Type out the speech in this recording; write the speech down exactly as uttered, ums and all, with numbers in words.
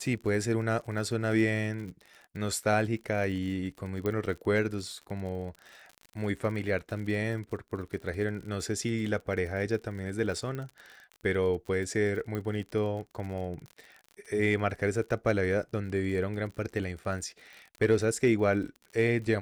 Sí, puede ser una, una zona bien nostálgica y con muy buenos recuerdos, como muy familiar también por, por lo que trajeron. No sé si la pareja de ella también es de la zona, pero puede ser muy bonito como eh, marcar esa etapa de la vida donde vivieron gran parte de la infancia. Pero sabes que igual eh, llegamos